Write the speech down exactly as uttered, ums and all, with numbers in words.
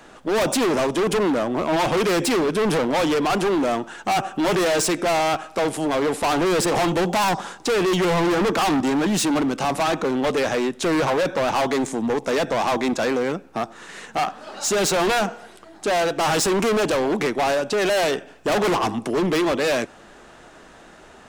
我話朝頭早沖涼，我佢哋係朝頭早沖涼，我夜晚沖涼。啊，我哋係食啊豆腐牛肉飯，佢哋食漢堡包，即係你樣樣都搞唔掂嘅。於是我哋咪嘆翻一句：我哋係最後一代孝敬父母，第一代孝敬仔女咯。嚇啊！事實上咧，即係但係聖經咧就好奇怪啊！即係咧有個藍本俾我哋誒。